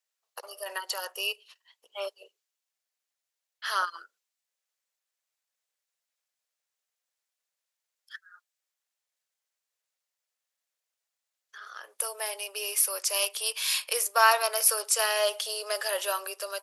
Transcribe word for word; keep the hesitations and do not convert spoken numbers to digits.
नहीं करना चाहती। नहीं। हाँ। हाँ, तो मैंने भी यही सोचा है कि इस बार मैंने सोचा है कि मैं घर जाऊँगी तो मैं